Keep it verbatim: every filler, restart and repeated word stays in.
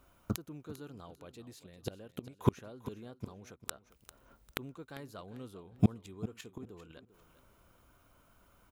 आतां तुमकां जर न्हांवपाचें दिसलें जाल्यार तुमी खुशाल दर्यांत न्हांवूंक शकतात. तुमकां कांय जावूं नजो म्हूण जीवरक्षकूय दवरल्यात.